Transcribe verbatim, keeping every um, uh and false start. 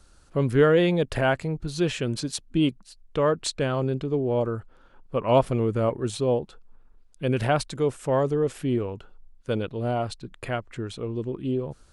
From varying attacking positions, its beak darts down into the water, but often without result, and it has to go farther afield. Then at last it captures a little eel.